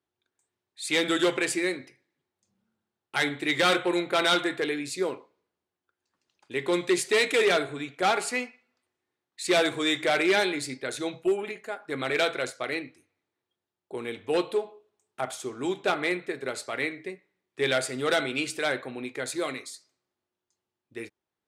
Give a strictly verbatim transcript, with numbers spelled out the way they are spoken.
siendo yo presidente, a intrigar por un canal de televisión. Le contesté que de adjudicarse, se adjudicaría en licitación pública de manera transparente, con el voto absolutamente transparente de la señora ministra de Comunicaciones.